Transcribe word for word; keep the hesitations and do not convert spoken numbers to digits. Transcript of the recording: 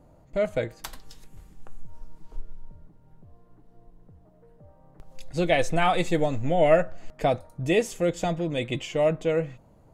Perfect. So guys, now if you want more, cut this, for example, make it shorter.